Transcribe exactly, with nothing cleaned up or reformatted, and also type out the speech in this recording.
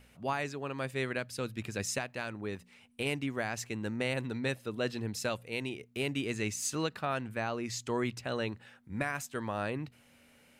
Why is it one of my favorite episodes? Because I sat down with Andy Raskin, the man, the myth, the legend himself. Andy, Andy is a Silicon Valley storytelling mastermind.